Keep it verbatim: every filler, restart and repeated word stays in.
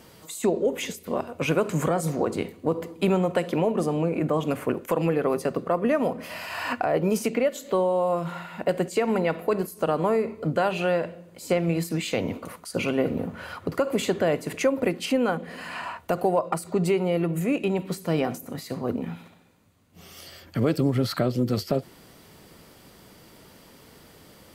Все общество живет в разводе. Вот именно таким образом мы и должны формулировать эту проблему. Не секрет, что эта тема не обходит стороной даже семьи священников, к сожалению. Вот как вы считаете, в чем причина такого оскудения любви и непостоянства сегодня? Об этом уже сказано достаточно.